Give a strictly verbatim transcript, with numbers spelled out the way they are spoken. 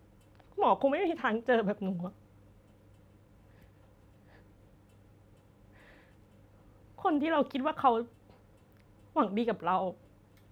หมอคงไม่มีทางเจอแบบหนูคนที่เราคิดว่าเขาหวังดีกับเรา